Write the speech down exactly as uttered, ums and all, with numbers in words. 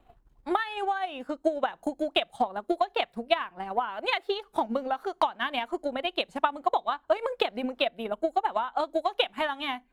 ไม่เว้ยคือกูแบบคือกูเก็บของแล้วกูก็เก็บทุกอย่างแล้วว่ะเนี่ยที่ของมึงแล้วคือก่อนหน้านี้คือกูไม่ได้เก็บใช่ปะมึงก็บอกว่าเอ้ยมึงเก็บดีมึงเก็บดีแล้วกูก็แบบว่าเออกูก็เก็บให้แล้วไง